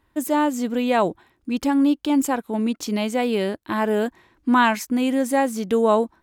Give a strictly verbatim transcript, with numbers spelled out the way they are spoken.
नैरोजा जिब्रैआव बिथांनि केन्सारखौ मिथिनाय जायो आरो मार्च नैरोजा जिद'आव